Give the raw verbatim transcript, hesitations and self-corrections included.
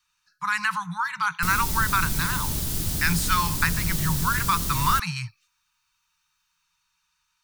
But I never worried about it, and I don't worry about it now. And so I think if you're worried about the money,